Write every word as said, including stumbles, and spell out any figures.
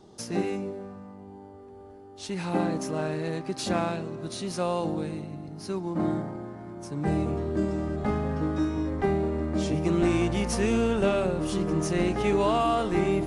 See, she hides like a child, but she's always a woman to me. She can lead you to love, she can take you or leave.